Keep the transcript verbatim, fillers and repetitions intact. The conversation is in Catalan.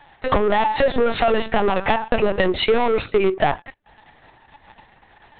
converses no sol estar marcat per la tensió o l'hostilitat.